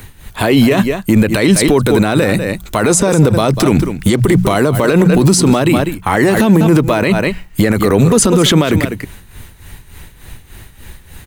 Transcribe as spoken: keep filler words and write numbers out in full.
ஐயா, இந்த டைல்ஸ் போட்டதுனால பழசா இருந்த பாத்ரூம் எப்படி பழ பழன்னு புதுசு மாதிரி அழகா மின்னுது பாரு. எனக்கு ரொம்ப சந்தோஷமா இருக்கு.